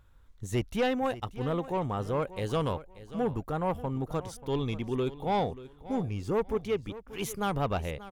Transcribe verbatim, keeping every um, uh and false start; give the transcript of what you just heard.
যেতিয়াই মই আপোনালোকৰ মাজৰ এজনক মোৰ দোকানৰ সন্মুখত ষ্টল নিদিবলৈ কওঁ, মোৰ নিজৰ প্ৰতিয়ে বিতৃষ্ণাৰ ভাৱ আহে।